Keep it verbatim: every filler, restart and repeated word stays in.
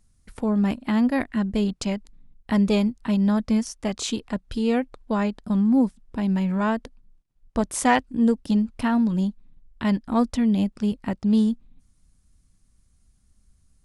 for my anger abated, and then I noticed that she appeared quite unmoved by my wrath, but sat looking calmly and alternately at me